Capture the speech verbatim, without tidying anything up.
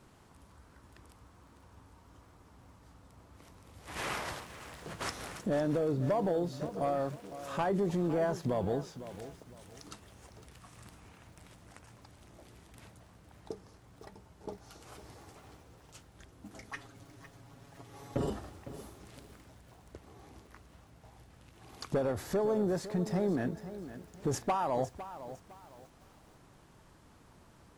And those bubbles are hydrogen gas bubbles. That are filling this containment, this bottle,